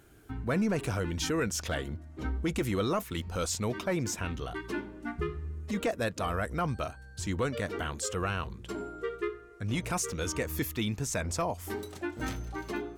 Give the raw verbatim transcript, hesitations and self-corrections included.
When you make a home insurance claim, we give you a lovely personal claims handler. You get their direct number, so you won't get bounced around. And new customers get fifteen percent off.